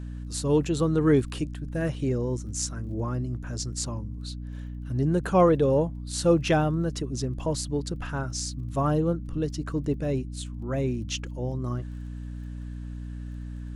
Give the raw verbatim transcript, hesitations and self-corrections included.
The soldiers on the roof kicked with their heels and sang whining peasant songs, and in the corridor, so jammed that it was impossible to pass, violent political debates raged all night.